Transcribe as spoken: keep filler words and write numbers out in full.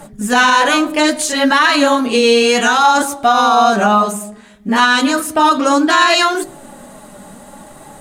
za rękę trzymają i roz po roz na nią spoglądają.